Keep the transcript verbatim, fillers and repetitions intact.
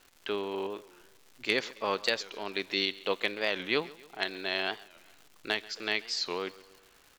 to give or just only the token value. And uh, next next so it